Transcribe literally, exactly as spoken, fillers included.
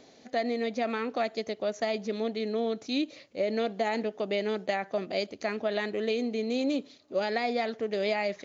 tanino jaman ko accete ko sayji mundi noti e noddando ko be nodda kon bayti kanko lando leydi nini wala yaltude o yaay